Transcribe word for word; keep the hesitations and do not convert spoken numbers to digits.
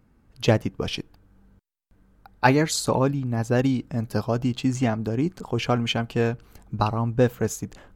جدید باشید. اگر سوالی، نظری، انتقادی، چیزی هم دارید خوشحال میشم که برام بفرستید.